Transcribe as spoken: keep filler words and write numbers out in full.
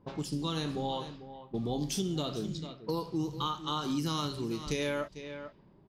자꾸 중간에 뭐, 뭐 멈춘다든지 어, 으, 아, 아 이상한 소리 there